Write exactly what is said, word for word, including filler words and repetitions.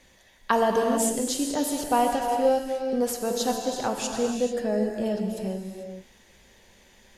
Allerdings entschied er sich bald dafür, in das wirtschaftlich aufstrebende Köln-Ehrenfeld